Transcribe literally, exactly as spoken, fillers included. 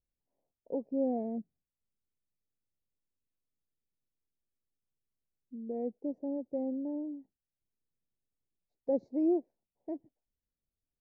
Okay. बैठते समय पहनना है। तशरीफ।